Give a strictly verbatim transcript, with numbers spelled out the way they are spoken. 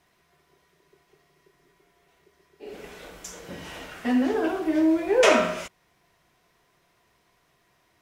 And now, here we go.